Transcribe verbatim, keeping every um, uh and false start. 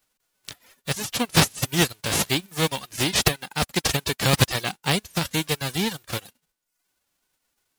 Es ist schon faszinierend, dass Regenwürmer und Seesterne abgetrennte Körperteile einfach regenerieren können.